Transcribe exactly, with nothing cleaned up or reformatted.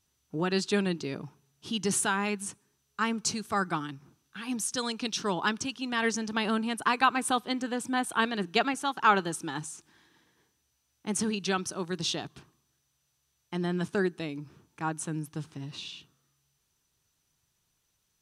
What does Jonah do? He decides, I'm too far gone. I am still in control. I'm taking matters into my own hands. I got myself into this mess. I'm going to get myself out of this mess. And so he jumps over the ship. And then the third thing, God sends the fish.